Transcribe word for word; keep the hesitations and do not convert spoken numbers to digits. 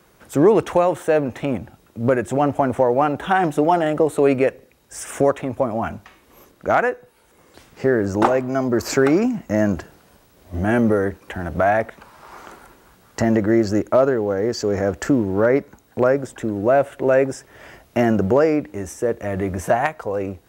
It's a rule of twelve seventeen, but it's one point four one times the one angle, so we get fourteen point one. Got it? Here is leg number three, and remember, turn it back ten degrees the other way, so we have two right legs, two left legs, and the blade is set at exactly